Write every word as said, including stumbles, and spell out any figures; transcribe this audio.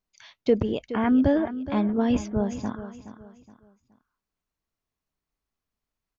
to be humble and vice versa.